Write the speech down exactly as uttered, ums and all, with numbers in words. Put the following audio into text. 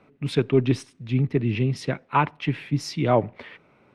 do setor de, de inteligência artificial.